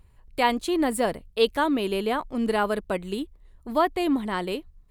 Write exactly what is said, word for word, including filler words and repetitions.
त्यांची नजर एका मेलेल्या उंदरावर पडली व ते म्हणाले.